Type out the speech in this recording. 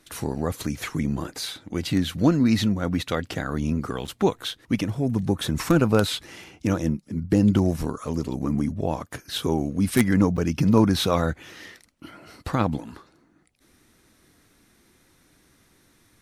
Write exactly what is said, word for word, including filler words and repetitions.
for roughly three months, which is one reason why we start carrying girls' books. We can hold the books in front of us, you know, and bend over a little when we walk, so we figure nobody can notice our problem.